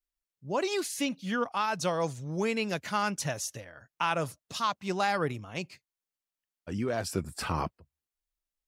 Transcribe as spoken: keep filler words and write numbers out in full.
What do you think your odds are of winning a contest there out of popularity, Mike? You asked at the top.